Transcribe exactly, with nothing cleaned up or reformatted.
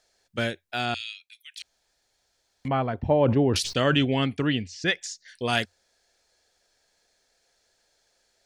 But uh, my like Paul George, thirty-one, three and six, like